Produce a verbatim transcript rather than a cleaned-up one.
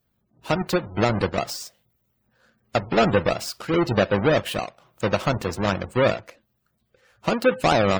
Hunter Blunderbuss. A blunderbuss created at the workshop for the hunter's line of work. Hunter firearms